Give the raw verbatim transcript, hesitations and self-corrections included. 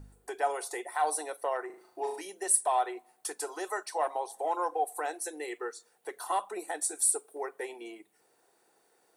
the Delaware State Housing Authority, will lead this body to deliver to our most vulnerable friends and neighbors the comprehensive support they need